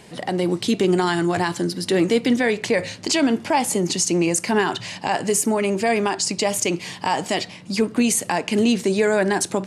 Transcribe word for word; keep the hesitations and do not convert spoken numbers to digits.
And they were keeping an eye on what Athens was doing. They've been very clear. The German press, interestingly, has come out uh, this morning very much suggesting uh, that Greece uh, can leave the euro, and that's probably